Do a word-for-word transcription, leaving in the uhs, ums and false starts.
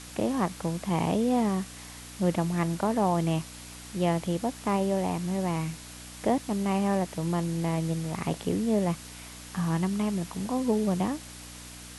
Kế hoạch cụ thể người đồng hành có rồi nè, giờ thì bắt tay vô làm thôi bà. Kết năm nay thôi là tụi mình nhìn lại kiểu như là ờ năm nay mình cũng có gu rồi đó.